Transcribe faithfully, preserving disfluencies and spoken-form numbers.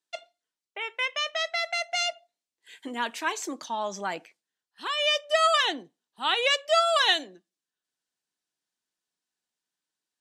Beep, beep, beep, beep, beep, beep, beep. Now try some calls like, how you doing? How you doing?